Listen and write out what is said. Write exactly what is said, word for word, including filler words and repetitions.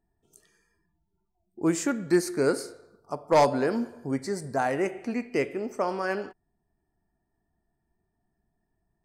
We should discuss a problem which is directly taken from an